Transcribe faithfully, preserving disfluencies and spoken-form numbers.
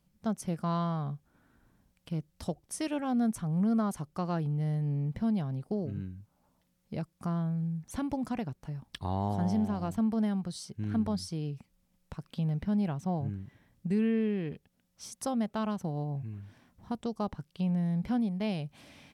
일단 제가 이렇게 덕질을 하는 장르나 작가가 있는 편이 아니고 음. 약간 삼 분 카레 같아요. 아. 관심사가 삼 분에 한 번씩, 음. 한 번씩 바뀌는 편이라서 음. 늘 시점에 따라서 음. 화두가 바뀌는 편인데